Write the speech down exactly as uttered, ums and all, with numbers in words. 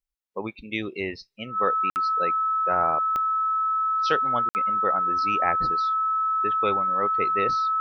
what we can do is invert these, like uh, certain ones we can invert on the Z-axis. This way when we rotate this,